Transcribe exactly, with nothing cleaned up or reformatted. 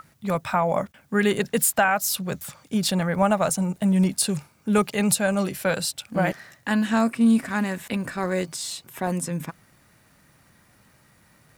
your power. Really, it, it starts with each and every one of us, and, and you need to look internally first, right? And how can you kind of encourage friends and family?